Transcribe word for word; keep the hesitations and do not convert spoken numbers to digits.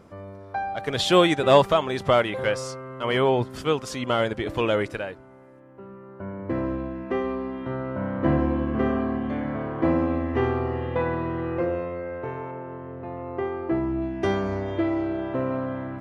I can assure you that the whole family is proud of you, Chris, and we're all thrilled to see you marrying the beautiful Lily today.